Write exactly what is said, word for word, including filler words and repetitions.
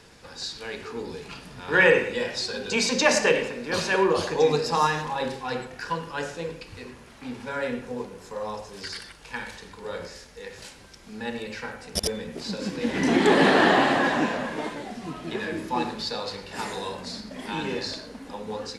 That's very cruelly. Um, really? Yes. Uh, Do you suggest anything? Do you ever say, "Oh, look, I could all do the this. time"? I, I can't. I think it'd be very important for Arthur's character growth if many attractive women suddenly, you know, find themselves in Camelot and, yes. and want to